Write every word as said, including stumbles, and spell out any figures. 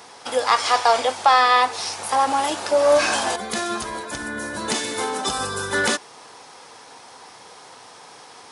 Idul Adha tahun depan. Assalamualaikum.